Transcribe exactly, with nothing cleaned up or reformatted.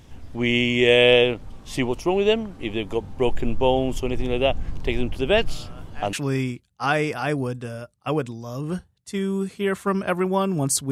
We uh, see what's wrong with them. If they've got broken bones or anything like that, take them to the vets. Actually, I I would uh, I would love to hear from everyone once we